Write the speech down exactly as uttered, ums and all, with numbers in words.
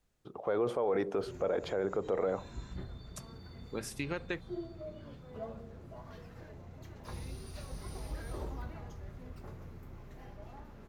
Juegos favoritos para echar el cotorreo. Pues fíjate,